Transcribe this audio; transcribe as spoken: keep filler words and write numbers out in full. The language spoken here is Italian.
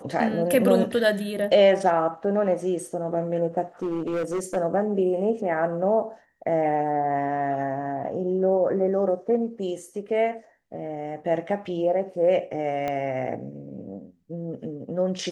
Cioè, Mm, non, che non- brutto da dire. esatto, non esistono bambini cattivi, esistono bambini che hanno eh, il lo- le loro tempistiche eh, per capire che eh, mm, mm, non ci